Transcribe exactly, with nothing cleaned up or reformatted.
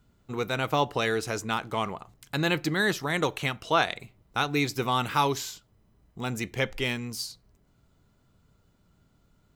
with N F L players has not gone well. And then if Damarious Randall can't play, that leaves Devon House, Lindsey Pipkins,